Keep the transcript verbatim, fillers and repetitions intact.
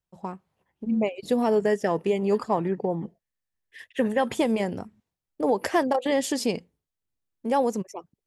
话，你每一句话都在狡辩，你有考虑过吗？什么叫片面呢？那我看到这件事情，你让我怎么想？